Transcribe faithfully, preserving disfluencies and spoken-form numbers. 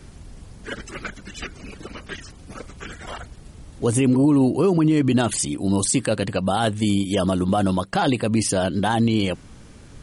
Waziri Mwigulu, wewe mwenyewe binafsi umehusika katika baadhi ya malumbano makali kabisa ndani ya